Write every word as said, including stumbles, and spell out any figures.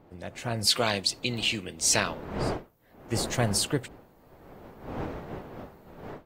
that transcribes inhuman sounds. This transcription